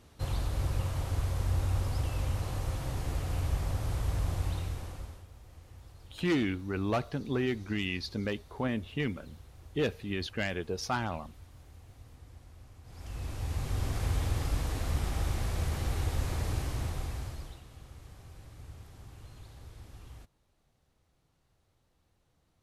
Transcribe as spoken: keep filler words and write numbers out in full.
Q reluctantly agrees to make Quinn human if he is granted asylum.